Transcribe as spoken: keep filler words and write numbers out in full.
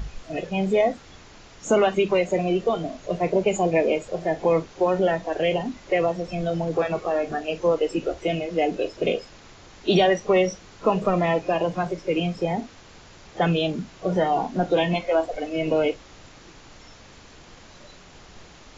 emergencias, solo así puedes ser médico, no. O sea, creo que es al revés. O sea, por, por la carrera te vas haciendo muy bueno para el manejo de situaciones de alto estrés. Y ya después, conforme agarras más experiencia, también, o sea, naturalmente vas aprendiendo esto.